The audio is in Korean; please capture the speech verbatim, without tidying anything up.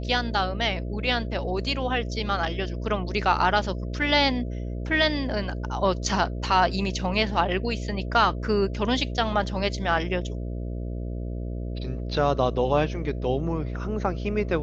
얘기한 다음에 우리한테 어디로 할지만 알려줘. 그럼 우리가 알아서 그 플랜, 플랜은 어, 자, 다 이미 정해서 알고 있으니까 그 결혼식장만 정해지면 알려줘. 진짜 나 너가 해준 게 너무 항상 힘이 되고